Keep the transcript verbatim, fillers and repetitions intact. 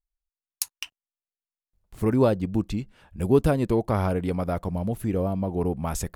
bũrũri wa Djibouti nĩguo ũtanyĩtwo gũkaharĩria mathako ma mũbira wa magũrũ ma